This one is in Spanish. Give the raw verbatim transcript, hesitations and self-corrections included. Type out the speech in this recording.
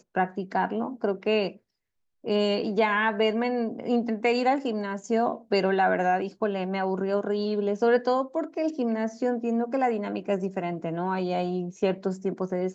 practicarlo. Creo que eh, ya verme, en, intenté ir al gimnasio, pero la verdad, híjole, me aburrí horrible, sobre todo porque el gimnasio entiendo que la dinámica es diferente, ¿no? Ahí hay ciertos tiempos de